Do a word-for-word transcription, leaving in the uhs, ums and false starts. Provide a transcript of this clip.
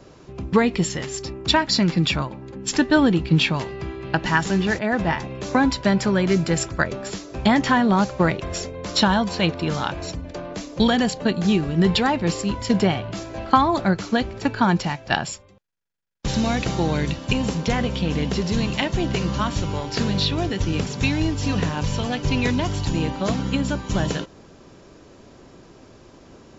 brake assist, traction control, stability control, a passenger airbag, front ventilated disc brakes, anti-lock brakes, child safety locks. Let us put you in the driver's seat today. Call or click to contact us. Smart Ford is dedicated to doing everything possible to ensure that the experience you have selecting your next vehicle is a pleasant one.